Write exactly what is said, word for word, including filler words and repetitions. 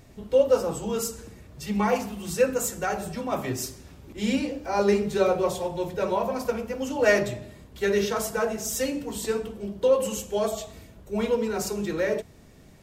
por todas as ruas de mais de duzentas cidades de uma vez. E, além de, do asfalto do Vida Nova, nós também temos o L E D, que é deixar a cidade cem por cento com todos os postes com iluminação de L E D.